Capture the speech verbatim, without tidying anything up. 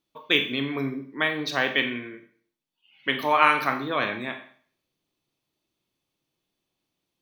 ติดนี่มึงแม่งใช้เป็นเป็นข้ออ้างครั้งที่เท่าไหร่แล้วเนี่ย